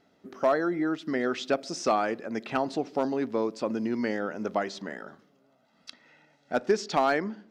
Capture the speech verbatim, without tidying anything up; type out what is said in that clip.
The prior year's mayor steps aside and the council formally votes on the new mayor and the vice mayor. At this time,